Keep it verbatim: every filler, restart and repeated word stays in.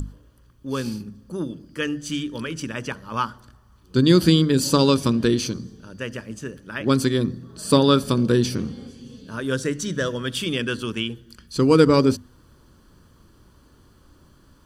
稳固根基。我们一起来讲好不好？ The new theme is solid foundation. 啊，再讲一次，来。Once again, solid foundation. 啊，有谁记得我们去年的主题？ So what about this?